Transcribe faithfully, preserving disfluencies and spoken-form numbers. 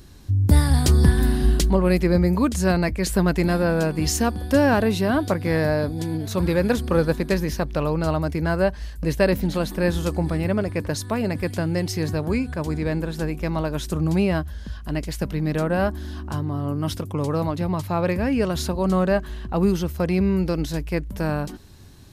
Molt bona nit i benvinguts en aquesta matinada de dissabte, ara ja, perquè som divendres, però de fet és dissabte a la una de la matinada. Des d'ara fins a les tres us acompanyarem en aquest espai, en aquest Tendències d'avui, que avui divendres dediquem a la gastronomia en aquesta primera hora amb el nostre col·laborador, amb el Jaume Fàbrega, i a la segona hora avui us oferim doncs, aquest... Eh,